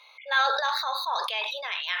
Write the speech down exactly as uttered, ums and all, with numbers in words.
แล้วแล้วเขาขอแกที่ไหนอะ